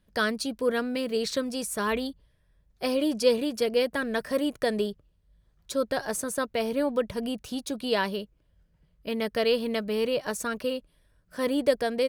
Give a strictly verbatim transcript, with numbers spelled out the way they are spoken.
कांचीपुरम में रेशम जी साड़ी अहिड़ी जहिड़ी जॻहि तां न ख़रीद कंदी, छो त असां सां पहिरियों बि ठॻी थी चुकी आहे। इन करे हिन भेरे असां खे ख़रीद कंदे